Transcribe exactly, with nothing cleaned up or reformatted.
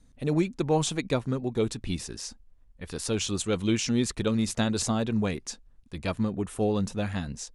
In a week, the Bolshevik government will go to pieces. If the socialist revolutionaries could only stand aside and wait, the government would fall into their hands.